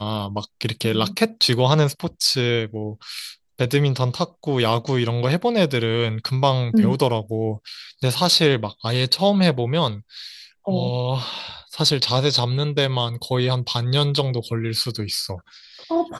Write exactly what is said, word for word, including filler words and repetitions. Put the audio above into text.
아, 막 이렇게 음. 라켓 쥐고 하는 스포츠, 뭐, 배드민턴, 탁구, 야구 이런 거 해본 애들은 금방 음. 배우더라고. 근데 사실 막 아예 처음 해보면, 어. 어, 사실 자세 잡는 데만 거의 한 반년 정도 걸릴 수도 있어. 아,